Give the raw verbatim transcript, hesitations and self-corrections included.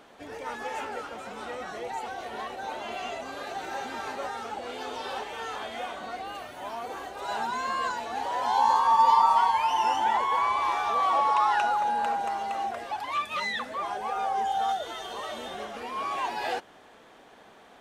कैमरे से ये तस्वीरें देख सकते हैं